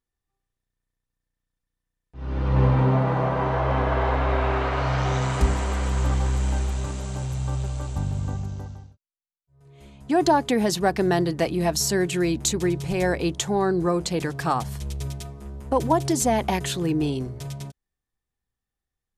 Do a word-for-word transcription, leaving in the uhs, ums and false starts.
Your doctor has recommended that you have surgery to repair a torn rotator cuff. But what does that actually mean?